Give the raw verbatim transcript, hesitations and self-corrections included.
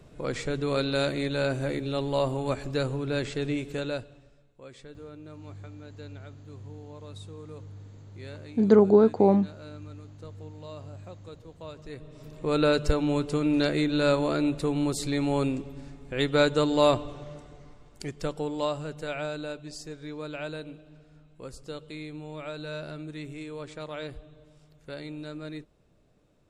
وأشهد أن لا إله إلا الله وحده لا شريك له وأشهد أن محمدا عبده ورسوله يا أيها الذين آمنوا اتقوا الله حق تقاته ولا تموتن إلا وأنتم مسلمون عباد الله اتقوا الله تعالى بالسر والعلن واستقيموا على أمره وشرعه فإن من